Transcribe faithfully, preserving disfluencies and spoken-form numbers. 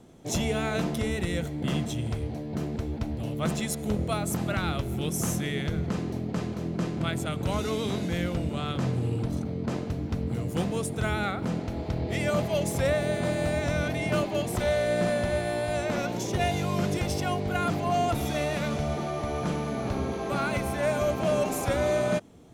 Dia querer pedir novas desculpas pra você, mas agora o meu amor eu vou mostrar, e eu vou ser, e eu vou ser cheio de chão pra você, mas eu vou ser